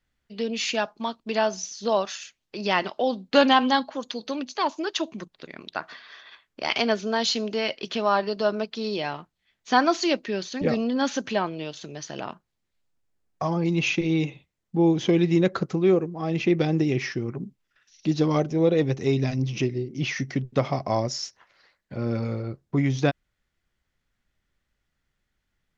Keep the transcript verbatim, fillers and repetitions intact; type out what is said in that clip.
dönüş yapmak biraz zor. Yani o dönemden kurtulduğum için aslında çok mutluyum da. Yani en azından şimdi iki valide dönmek iyi ya. Sen nasıl yapıyorsun? Ya Gününü nasıl planlıyorsun mesela? aynı şeyi bu söylediğine katılıyorum. Aynı şeyi ben de yaşıyorum. Gece vardiyaları evet eğlenceli, iş yükü daha az. Ee, bu yüzden